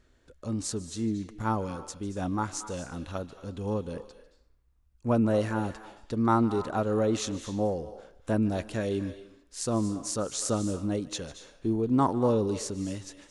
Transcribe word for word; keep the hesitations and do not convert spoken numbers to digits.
unsubdued power to be their master and had adored it. When they had demanded adoration from all, then there came some such son of nature who would not loyally submit